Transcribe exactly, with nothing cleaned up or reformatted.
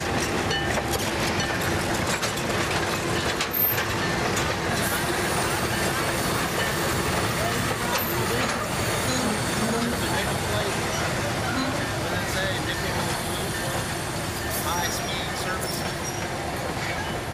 High speed service.